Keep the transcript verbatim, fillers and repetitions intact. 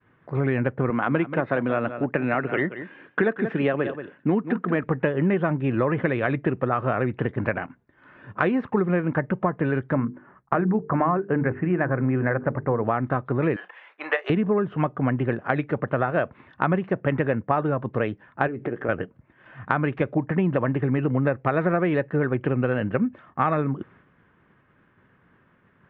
குரலை நடத்தி வரும் அமெரிக்கா தலைமையிலான கூட்டணி நாடுகள் கிழக்கு சிரியாவில் நூற்றுக்கும் மேற்பட்ட எண்ணெய் தாங்கி லாரிகளை அளித்திருப்பதாக அறிவித்திருக்கின்றன. ஐஎஸ் குழுவினரின் கட்டுப்பாட்டில் இருக்கும் அல்பு கமால் என்ற சிறிய நகரின் மீது நடத்தப்பட்ட ஒரு வான் தாக்குதலில் இந்த எரிபொருள் சுமக்கும் வண்டிகள் அளிக்கப்பட்டதாக அமெரிக்க பென்டகன் பாதுகாப்புத்துறை அறிவித்திருக்கிறது. அமெரிக்க கூட்டணி இந்த வண்டிகள் மீது முன்னர் பல தடவை இலக்குகள் வைத்திருந்தன என்றும் ஆனால்